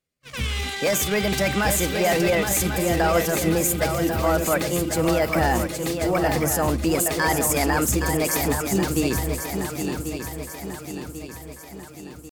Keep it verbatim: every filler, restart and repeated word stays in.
Yes, Rhythm Check Massive, we are here sitting in the house of Mister Keith Walford in Jamaica, owner of the sound Bass Odyssey, and I'm sitting next to Keithy.